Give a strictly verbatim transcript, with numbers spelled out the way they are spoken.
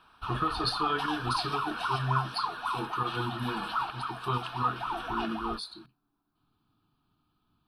Professor Sergei Vasilyevich Rumyantsev, Doctor of Engineering, was the first rector of the university.